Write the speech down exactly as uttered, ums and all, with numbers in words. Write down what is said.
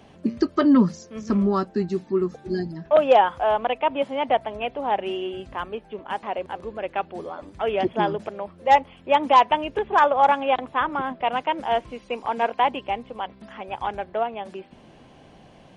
itu penuh mm-hmm. semua tujuh puluh villanya. Oh ya, uh, mereka biasanya datangnya itu hari Kamis, Jumat, hari Minggu mereka pulang. Oh ya, gitu. Selalu penuh. Dan yang datang itu selalu orang yang sama, karena kan uh, sistem owner tadi kan cuma hanya owner doang yang bisa